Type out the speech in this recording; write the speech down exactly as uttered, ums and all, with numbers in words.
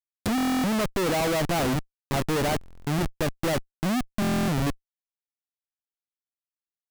O natural Havaí haverá de ir daqui a vinte minutos.